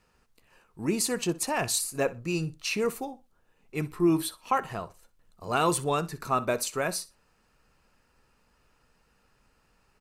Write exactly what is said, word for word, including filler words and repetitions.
Research attests that being cheerful improves heart health, allows one to combat stress,